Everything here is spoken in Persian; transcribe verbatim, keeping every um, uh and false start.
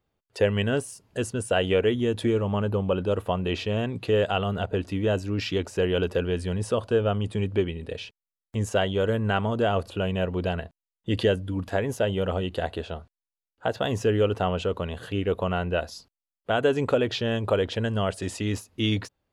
ترمینوس اسم سیاره‌ایه توی رمان دنباله‌دار فاندیشن که الان اپل تیوی از روش یک سریال تلویزیونی ساخته و میتونید ببینیدش. این سیاره نماد اوتلاینر بودنه. یکی از دورترین سیاره‌های کهکشان. حتما این سریال رو تماشا کنین، خیره کننده است. بعد از این کالکشن، کالکشن نارسیسیس، ایکس